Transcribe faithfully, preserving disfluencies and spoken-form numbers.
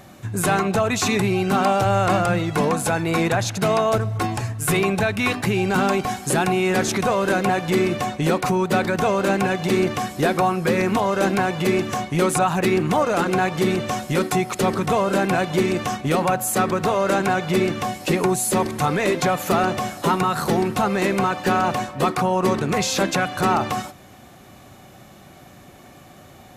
زنداری شیرینای با زنی رشک دار زندگی قینای زنی رشک داره نگی یا کودک داره نگی یگان بیماره نگی یا زهری ماره نگی یا تیک تاک داره نگی یا واتساپ داره نگی که او ساختم جفه همه خونتم مکه و کارود میشه چقه